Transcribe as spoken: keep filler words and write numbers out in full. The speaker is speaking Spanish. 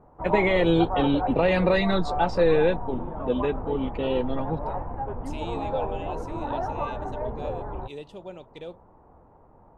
Fíjate que el, el Ryan Reynolds hace de Deadpool, del Deadpool que no nos gusta. Sí, de igual manera sí, hace en esa época de Deadpool. Y de hecho, bueno, creo